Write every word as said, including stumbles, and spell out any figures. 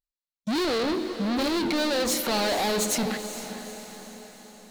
You may go as far as to